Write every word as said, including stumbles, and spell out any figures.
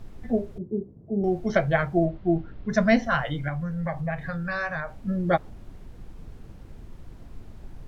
กูกูกูกูกูสัญญากูกูกูจะไม่สายอีกแล้วมึงแบบนัดครั้งหน้านะมึงแบบ